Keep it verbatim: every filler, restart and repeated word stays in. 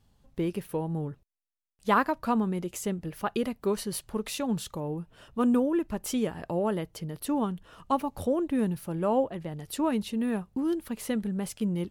begge formål. Jakob kommer med et eksempel fra et af godsets produktionsskove, hvor nogle partier er overladt til naturen, og hvor krondyrene får lov at være naturingeniører uden for eksempel maskinel